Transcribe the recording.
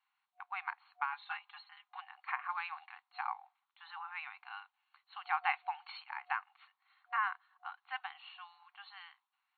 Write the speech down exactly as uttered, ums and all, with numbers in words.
未满十八岁就是不能看，他会用一个胶，就是会会有一个塑胶袋封起来这样子。那呃这本书就是